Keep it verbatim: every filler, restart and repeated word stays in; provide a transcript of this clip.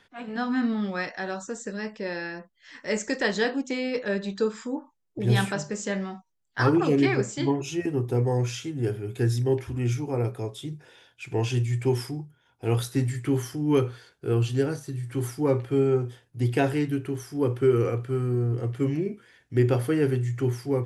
Énormément, ouais. Alors ça, c'est vrai que... Est-ce que tu as déjà goûté euh, du tofu ou Bien bien pas sûr. spécialement? Ah Ah, oui, j'en ok ai beaucoup aussi. mangé, notamment en Chine. Il y avait quasiment tous les jours à la cantine. Je mangeais du tofu. Alors c'était du tofu, euh, euh, en général c'était du tofu un peu, des carrés de tofu un peu, un peu, un peu mou, mais parfois il y avait du tofu